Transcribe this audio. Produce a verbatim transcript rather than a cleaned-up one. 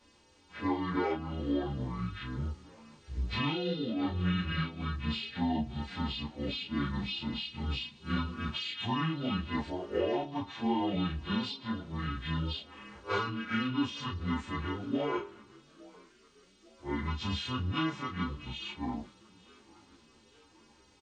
Periodon one region do immediately disturb the physical state of systems in extremely different, arbitrarily distant regions, and in a significant way. Right? It's a significant disturbance.